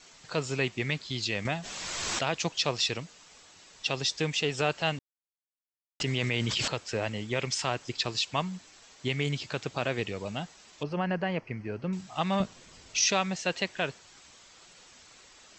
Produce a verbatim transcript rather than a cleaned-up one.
hazırlayıp yemek yiyeceğime daha çok çalışırım. Çalıştığım şey zaten yemeğin iki katı. Hani yarım saatlik çalışmam yemeğin iki katı para veriyor bana. O zaman neden yapayım diyordum. Ama şu an mesela tekrar